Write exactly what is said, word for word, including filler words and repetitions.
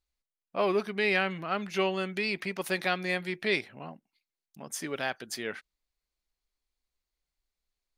Oh, look at me. I'm I'm Joel Embiid. People think I'm the M V P. Well, let's see what happens here.